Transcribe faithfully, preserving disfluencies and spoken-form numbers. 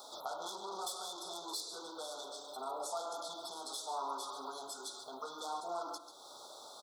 I believe we must maintain this good advantage, and I will fight to keep Kansas farmers and ranchers and bring down foreign